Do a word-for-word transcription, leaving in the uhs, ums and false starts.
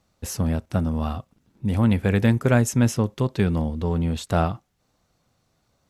レッスンをやったのは、日本にフェルデンクライスメソッドというのを導入した